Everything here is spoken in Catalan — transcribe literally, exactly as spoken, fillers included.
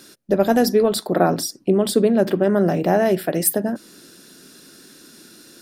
De vegades viu als corrals i molt sovint la trobem enlairada i feréstega.